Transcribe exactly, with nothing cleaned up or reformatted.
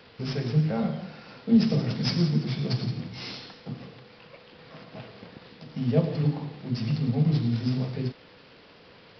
С языка, ну не страшно, если вы будет все доступно. И я вдруг удивительным образом увидел опять